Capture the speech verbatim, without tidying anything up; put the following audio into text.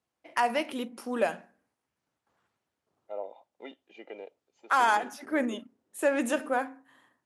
avec les poules. Alors, oui, je connais. C'est Ah, tu connais. Ça veut dire quoi?